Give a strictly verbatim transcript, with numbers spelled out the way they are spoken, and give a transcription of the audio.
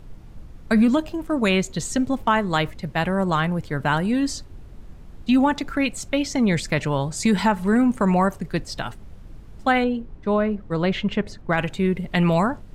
Are you looking for ways to simplify life to better align with your values? Do you want to create space in your schedule so you have room for more of the good stuff? Play, joy, relationships, gratitude, and more?